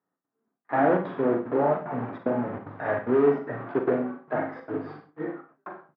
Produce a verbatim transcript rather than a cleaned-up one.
Arabs were born in Germany and raised in Cuban Texas.